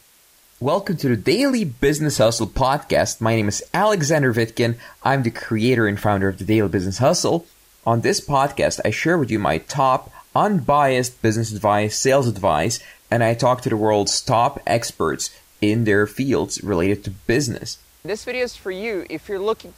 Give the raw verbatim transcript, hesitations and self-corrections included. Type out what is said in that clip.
Welcome to the Daily Business Hustle podcast. My name is Alexander Vitkin. I'm the creator and founder of the Daily Business Hustle. On this podcast, I share with you my top unbiased business advice, sales advice, and I talk to the world's top experts in their fields related to business. This video is for you if you're looking